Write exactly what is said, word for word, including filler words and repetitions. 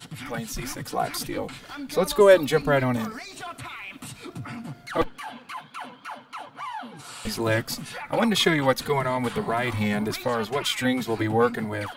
playing C six Lap Steel. So let's go ahead and jump right on in. Oh. These licks. I wanted to show you what's going on with the right hand as far as what strings we'll be working with.